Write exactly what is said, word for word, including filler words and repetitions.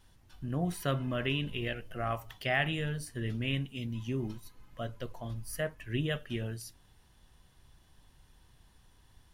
No submarine aircraft carriers remain in use, but the concept reappears.